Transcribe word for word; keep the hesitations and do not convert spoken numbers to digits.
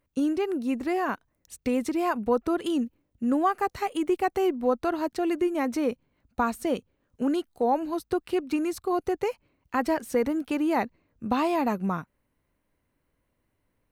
ᱤᱧᱨᱮᱱ ᱜᱤᱫᱽᱨᱟᱹᱼᱟᱜ ᱥᱴᱮᱡ ᱨᱮᱭᱟᱜ ᱵᱚᱛᱚᱨ ᱤᱧ ᱱᱚᱣᱟ ᱠᱟᱛᱷᱟ ᱤᱫᱤ ᱠᱟᱛᱮᱭ ᱵᱚᱛᱚᱨ ᱦᱚᱪᱚ ᱞᱤᱫᱤᱧᱟ ᱡᱮ ᱯᱟᱥᱮᱡ ᱩᱱᱤ ᱠᱚᱢ ᱦᱚᱥᱛᱚᱠᱷᱮᱯ ᱡᱤᱱᱤᱥ ᱠᱚ ᱦᱚᱛᱮᱛᱮ ᱟᱡᱟᱜ ᱥᱮᱹᱨᱮᱹᱧ ᱠᱮᱨᱤᱭᱟᱨ ᱵᱟᱭ ᱟᱲᱟᱜᱽ ᱢᱟ ᱾